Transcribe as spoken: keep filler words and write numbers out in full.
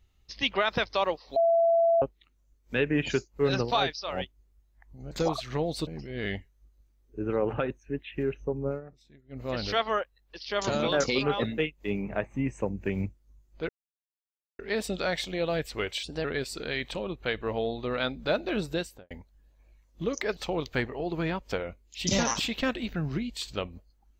It's the Grand Theft Auto four. Maybe you should turn the five, sorry. On. Those rolls maybe. Is there a light switch here somewhere? Let's see if we can find it's it. Trevor, it's Trevor uh, Phillips painting. I see something. There, there isn't actually a light switch. There is a toilet paper holder, and then there's this thing. Look at toilet paper all the way up there. She yeah. can't. She can't even reach them.